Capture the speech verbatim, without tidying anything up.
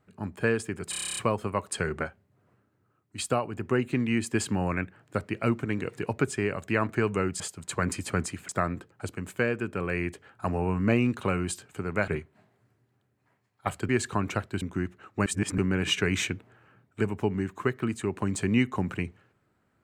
on Thursday the twelfth of October. We start with the breaking news this morning that the opening of the upper tier of the Anfield Road test of twenty twenty stand has been further delayed and will remain closed for the rest. After the contractors group went to this new administration, Liverpool moved quickly to appoint a new company